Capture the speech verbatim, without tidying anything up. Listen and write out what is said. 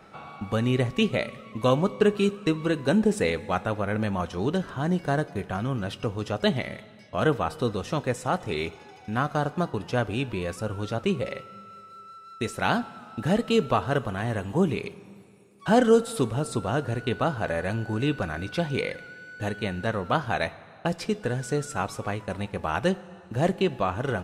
बनी रहती है। गौमूत्र की तीव्र गंध से वातावरण में मौजूद हानिकारक कीटाणु नष्ट हो जाते हैं और वास्तु दोषों के साथ ही नकारात्मक ऊर्जा भी बेअसर हो जाती है। तीसरा, घर के बाहर बनाए रंगोली। हर रोज सुबह सुबह घर के बाहर रंगोली बनानी चाहिए। घर के अंदर और बाहर अच्छी तरह से साफ सफाई करने के बाद घर के बाहर